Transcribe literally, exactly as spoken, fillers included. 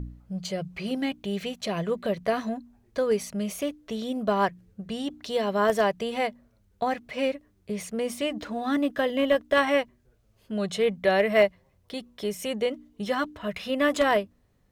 जब भी मैं टीवी चालू करता हूँ तो इसमें से तीन बार बीप की आवाज़ आती है और फिर इसमें से धुआँ निकलने लगता है। मुझे डर है कि किसी दिन यह फट ही न जाए।